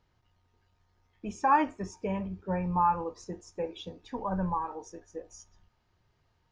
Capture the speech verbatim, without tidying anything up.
Besides the standard grey model of SidStation, two other models exist.